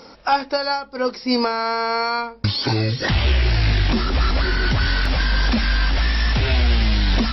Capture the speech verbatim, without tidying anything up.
Hasta la próxima.